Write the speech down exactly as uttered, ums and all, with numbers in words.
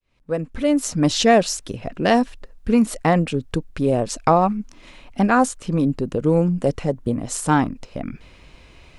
When Prince Meshchersky had left, Prince Andrew took Pierre's arm and asked him into the room that had been assigned him.